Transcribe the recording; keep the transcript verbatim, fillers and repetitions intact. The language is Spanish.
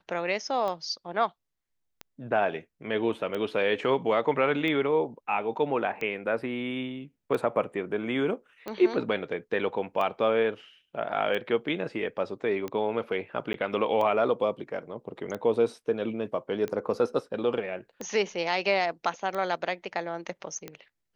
progresos o no. Dale, me gusta, me gusta. De hecho, voy a comprar el libro, hago como la agenda así, pues a partir del libro, y pues Ujú. bueno, te, te lo comparto a ver, a, a ver qué opinas y de paso te digo cómo me fue aplicándolo. Ojalá lo pueda aplicar, ¿no? Porque una cosa es tenerlo en el papel y otra cosa es hacerlo real. Sí, sí, hay que pasarlo a la práctica lo antes posible.